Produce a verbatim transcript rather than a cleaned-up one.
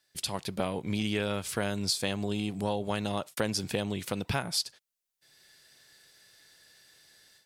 We've talked about media, friends, family. Well, why not friends and family from the past?